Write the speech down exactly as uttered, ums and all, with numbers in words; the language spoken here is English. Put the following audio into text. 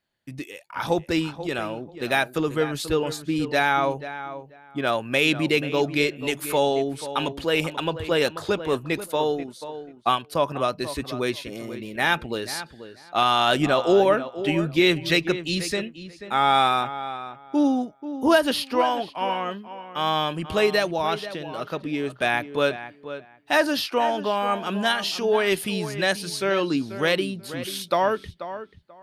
I hope they, you know, they got Phillip Rivers still on speed dial. You know, maybe they can go get Nick Foles. I'm gonna play. I'm gonna play a clip of Nick Foles um, talking about this situation in Indianapolis. Uh, you know, or do you give Jacob Eason, uh, who who has a strong arm? Um, he played at Washington a couple years back, but has a strong arm. I'm not sure if he's necessarily ready to start.